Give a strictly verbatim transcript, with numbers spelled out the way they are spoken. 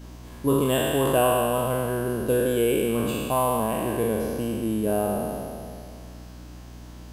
looking at four thousand one hundred thirty-eight, and when you column that, you're going to see the uh,